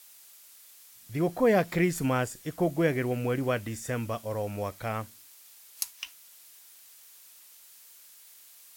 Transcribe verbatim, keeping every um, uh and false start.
Thigũkũ ya Christmas ikũngũyagĩrwo mweri wa December oro mwaka.